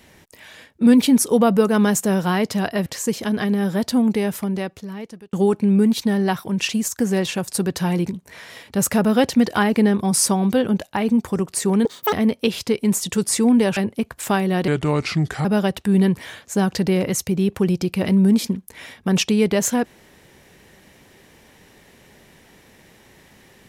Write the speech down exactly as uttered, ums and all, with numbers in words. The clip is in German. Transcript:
Münchens Oberbürgermeister Reiter erinnert sich an eine Rettung der von der Pleite bedrohten Münchner Lach- und Schießgesellschaft zu beteiligen. Das Kabarett mit eigenem Ensemble und Eigenproduktionen ist eine echte Institution, der ein Eckpfeiler der, der deutschen Kabarettbühnen, sagte der S P D-Politiker in München. Man stehe deshalb